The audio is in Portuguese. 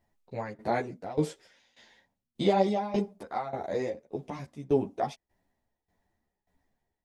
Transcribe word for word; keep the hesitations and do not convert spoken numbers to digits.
com a Itália e tal. E aí a, a- é, o partido, acho